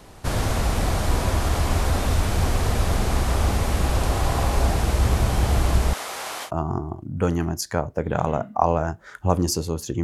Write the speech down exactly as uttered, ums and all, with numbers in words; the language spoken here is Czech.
do Německa a tak dále, ale hlavně se soustředím